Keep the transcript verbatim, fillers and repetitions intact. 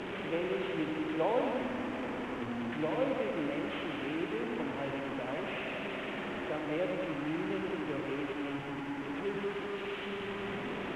wenn ich mit Gläubigen, mit gläubigen Menschen rede vom Heiligen Geist, dann werden die Mühlen in der Regel